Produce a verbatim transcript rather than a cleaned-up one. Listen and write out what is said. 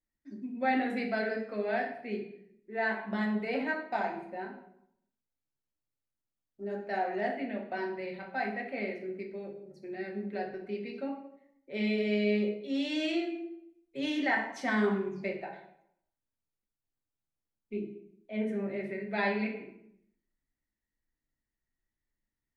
Bueno, sí, Pablo Escobar, sí. La bandeja paisa, no tabla, sino bandeja paisa, que es un tipo, es una- un plato típico. Eh, y, y la champeta, sí. Eso es el baile. que-